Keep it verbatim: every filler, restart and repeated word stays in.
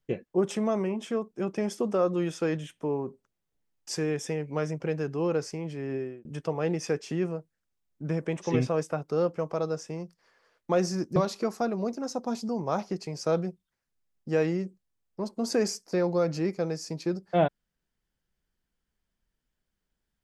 É. Ultimamente eu, eu tenho estudado isso aí de, tipo, ser, ser mais empreendedor, assim, de, de tomar iniciativa, de repente começar Sim. uma startup, uma parada assim. Mas eu acho que eu falho muito nessa parte do marketing, sabe? E aí, não, não sei se tem alguma dica nesse sentido. Ah,